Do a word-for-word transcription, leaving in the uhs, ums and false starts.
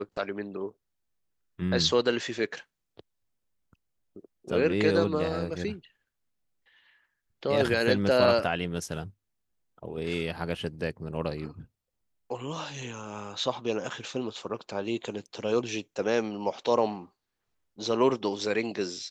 بتاع اليومين دول. امم. بس هو ده اللي فيه فكرة. طب غير ايه، كده قول لي ما حاجة ما كده. فيش. ايه طيب اخر يعني فيلم انت. اتفرجت عليه مثلا؟ او ايه حاجة شداك من قريب؟ والله يا صاحبي انا اخر فيلم اتفرجت عليه كانت ترايولوجي تمام المحترم، ذا لورد اوف ذا رينجز.